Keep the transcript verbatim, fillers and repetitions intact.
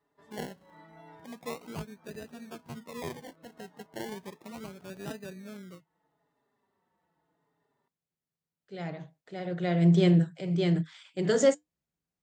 como que las historias son bastante largas, perfectas para leer como las reglas del mundo. Claro, claro, claro, entiendo, entiendo. Entonces,